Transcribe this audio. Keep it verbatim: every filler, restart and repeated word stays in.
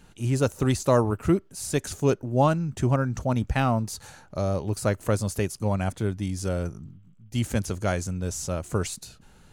He's a three-star recruit, six foot one, two hundred twenty pounds. Uh, looks like Fresno State's going after these uh, defensive guys in this uh, first